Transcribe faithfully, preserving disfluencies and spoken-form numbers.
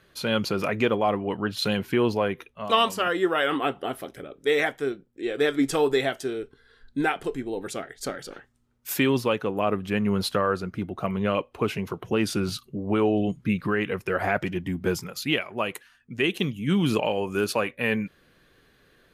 Sam says, I get a lot of what Rich is saying. Feels like... Um, no, I'm sorry. You're right. I'm, I, I fucked that up. They have to... Yeah, they have to be told they have to not put people over. Sorry. Sorry, sorry. Feels like a lot of genuine stars and people coming up, pushing for places will be great if they're happy to do business. Yeah, like, they can use all of this, like, and